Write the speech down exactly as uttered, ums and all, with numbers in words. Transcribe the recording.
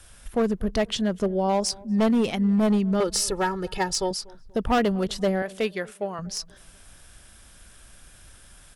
For the protection of the walls, many and many moats surround the castles, the part in which they are a figure forms.